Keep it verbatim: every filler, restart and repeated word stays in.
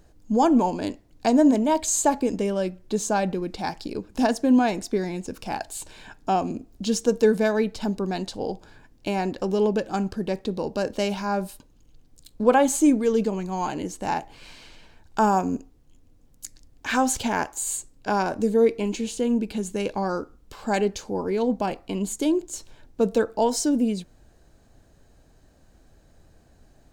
one moment, and then the next second they like decide to attack you. That's been my experience of cats. Um, just that they're very temperamental and a little bit unpredictable, but they have, what I see really going on is that um, house cats, uh, they're very interesting because they are predatorial by instinct, but they're also these